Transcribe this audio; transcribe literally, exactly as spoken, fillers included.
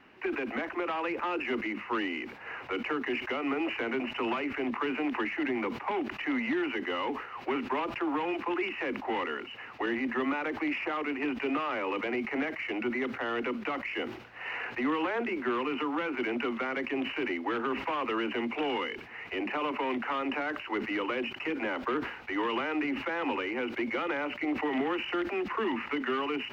that Mehmet Ali Agca be freed. The Turkish gunman sentenced to life in prison for shooting the Pope two years ago was brought to Rome police headquarters, where he dramatically shouted his denial of any connection to the apparent abduction. The Orlandi girl is a resident of Vatican City, where her father is employed. In telephone contacts with the alleged kidnapper, the Orlandi family has begun asking for more certain proof the girl is